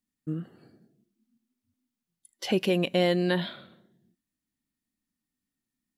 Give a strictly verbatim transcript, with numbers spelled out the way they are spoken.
taking in